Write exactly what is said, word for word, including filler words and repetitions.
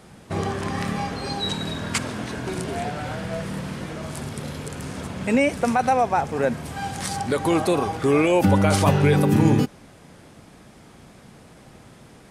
Ini tempat apa Pak Buran? The Kultur, dulu bekas pabrik tebu.